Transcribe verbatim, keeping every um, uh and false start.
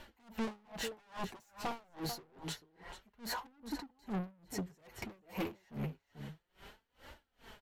Every metal like a star resort, it was hard to determine its exact location.